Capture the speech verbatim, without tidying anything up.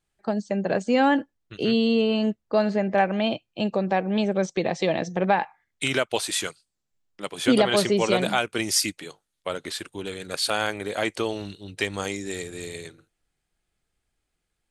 concentración Ujú. y en concentrarme en contar mis respiraciones, ¿verdad? Y la posición. La posición Y la también es importante posición. al principio, para que circule bien la sangre. Hay todo un, un tema ahí de, de